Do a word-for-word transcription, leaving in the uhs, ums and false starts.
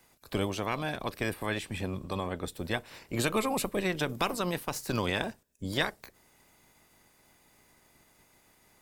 które używamy, od kiedy wprowadziliśmy się do nowego studia. I Grzegorzu, muszę powiedzieć, że bardzo mnie fascynuje, jak